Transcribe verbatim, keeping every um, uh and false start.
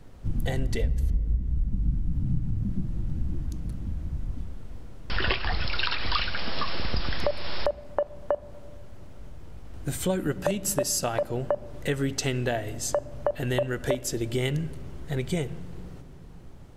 and depth. The float repeats this cycle every ten days and then repeats it again and again.